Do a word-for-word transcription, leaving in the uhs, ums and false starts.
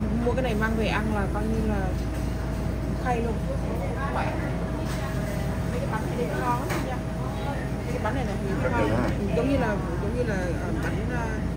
Mua cái này mang về ăn là coi như là khay luôn, khỏe. Mấy cái bánh này đều ngon lắm nha. Cái bánh này là ngon, giống như là giống như là bánh